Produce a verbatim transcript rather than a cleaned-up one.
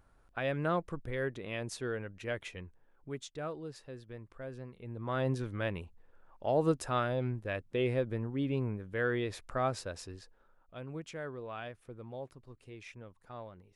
I am now prepared to answer an objection which doubtless has been present in the minds of many, all the time that they have been reading the various processes on which I rely for the multiplication of colonies.